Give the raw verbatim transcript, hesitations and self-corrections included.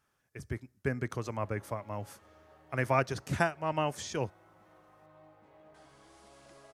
it's been because of my big fat mouth. And if I just kept my mouth shut,